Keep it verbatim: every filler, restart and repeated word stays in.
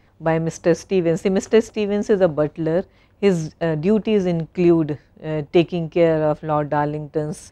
by Mister Stevens. See, Mister Stevens is a butler. His uh, duties include uh, taking care of Lord Darlington's